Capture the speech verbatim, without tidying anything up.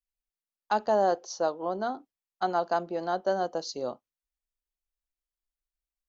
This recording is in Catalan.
Ha quedat segona en el campionat de natació.